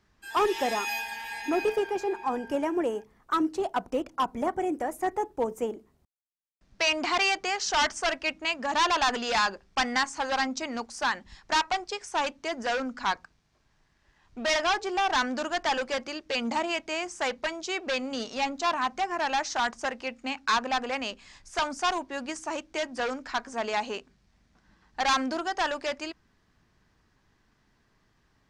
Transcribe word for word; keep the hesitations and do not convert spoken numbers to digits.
On करा। Notification on केल्यामुळे आमचे अपडेट आपल्यापर्यंत सतत पोहोचेल। पेंढारे येथे शॉर्ट सर्किटने घराला लागली आग, पन्नास हजारांचे नुकसान, प्रापंचिक साहित्य जळून खाक। बेळगाव जिल्हा रामदुर्ग तालुक्यातील पेंढारे येथे सैपंजी बेन्नी यांच्या राहत्या घराला शॉर्ट सर्किटने आग लागल्याने संसार उपयोगी साहित्य जळून खाक झाले आहे। रामदुर्ग तालुक्यातील